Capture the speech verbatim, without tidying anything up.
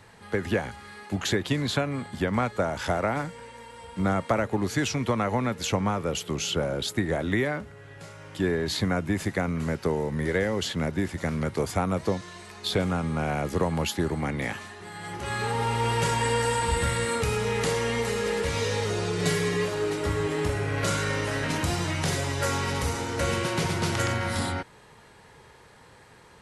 παιδιά που ξεκίνησαν γεμάτα χαρά να παρακολουθήσουν τον αγώνα της ομάδας τους στη Γαλλία και συναντήθηκαν με το μοιραίο, συναντήθηκαν με το θάνατο σε έναν δρόμο στη Ρουμανία.